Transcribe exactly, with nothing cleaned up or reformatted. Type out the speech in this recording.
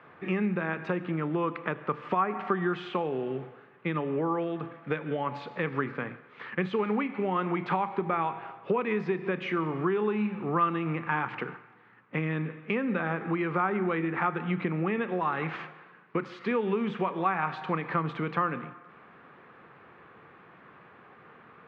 in that taking a look at the fight for your soul in a world that wants everything. And so in week one, we talked about what is it that you're really running after. And in that, we evaluated how that you can win at life, but still lose what lasts when it comes to eternity.